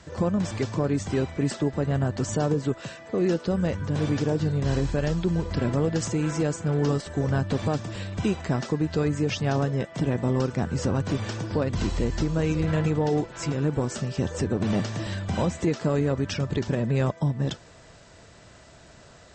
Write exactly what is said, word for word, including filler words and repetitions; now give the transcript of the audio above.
ekonomske koristi od pristupanja NATO savezu, kao i o tome da li bi građani na referendumu trebalo da se izjasne u ulasku u NATO pakt i kako bi to izjašnjavanje trebalo organizovati po entitetima ili na nivou cijele Bosne i Hercegovine. Most je kao i obično pripremio Omer.